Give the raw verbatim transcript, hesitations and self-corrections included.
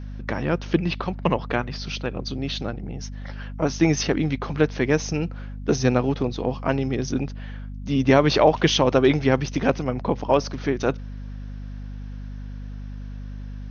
geiert, finde ich, kommt man auch gar nicht so schnell an so Nischen-Animes. Aber das Ding ist, ich habe irgendwie komplett vergessen, dass ja Naruto und so auch Anime sind. Die, die habe ich auch geschaut, aber irgendwie habe ich die gerade in meinem Kopf rausgefiltert.